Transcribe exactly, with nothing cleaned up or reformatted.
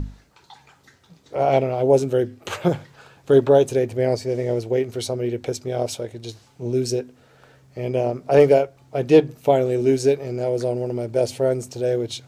I don't know. I wasn't very very bright today, to be honest with you. I think I was waiting for somebody to piss me off so I could just lose it. And um, I think that I did finally lose it, and that was on one of my best friends today, which